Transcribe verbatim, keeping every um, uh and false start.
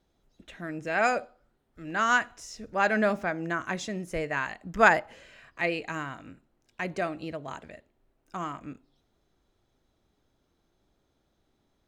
Turns out I'm not. Well, I don't know if I'm not. I shouldn't say that. But I um I don't eat a lot of it. Um